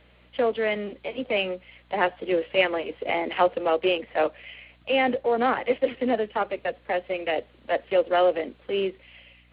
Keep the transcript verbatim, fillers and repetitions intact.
children, anything that has to do with families and health and well-being. So, and or not, if there's another topic that's pressing that, that feels relevant, please